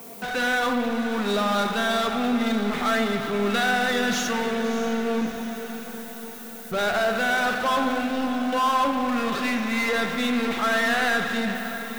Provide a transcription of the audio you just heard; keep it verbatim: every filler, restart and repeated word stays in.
أتاهم العذاب من حيث لا يشعرون فأذاقهم الله الخزي في الحياة